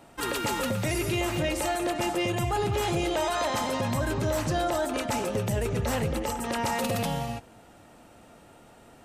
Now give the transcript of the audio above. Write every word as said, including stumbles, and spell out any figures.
फिर के fashion baby रुमाल के हिला मोर तो जवानी दिल धड़क धड़क